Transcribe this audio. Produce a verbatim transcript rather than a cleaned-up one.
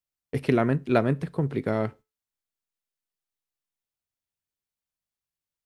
Es que la mente, la mente es complicada.